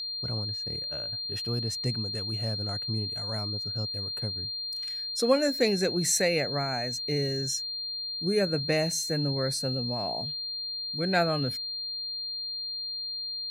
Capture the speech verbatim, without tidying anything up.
what I want to say, uh, destroy the stigma that we have in our community around mental health and recovery. So one of the things that we say at Rise is we are the best and the worst of them all. We're not on the